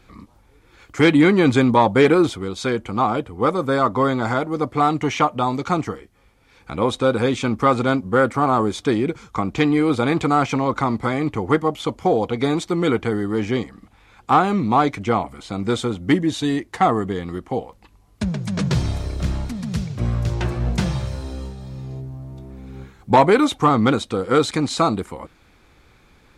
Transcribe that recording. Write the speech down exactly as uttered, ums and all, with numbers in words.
Trade unions in Barbados will say tonight whether they are going ahead with a plan to shut down the country. And Ousted Haitian President Bertrand Aristide continues an international campaign to whip up support against the military regime. I'm Mike Jarvis, and this is B B C Caribbean Report. Barbados Prime Minister Erskine Sandiford